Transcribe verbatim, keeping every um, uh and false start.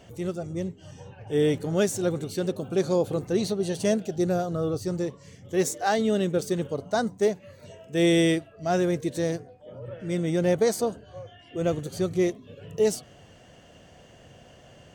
Sino también, eh, como es la construcción del complejo fronterizo Pichachén, que tiene una duración de tres años, una inversión importante de más de veintitrés mil millones de pesos, una construcción que es